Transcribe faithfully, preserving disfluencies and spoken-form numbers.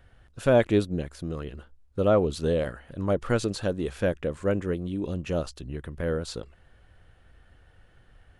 The fact is, Maximilian, that I was there, and my presence had the effect of rendering you unjust in your comparison.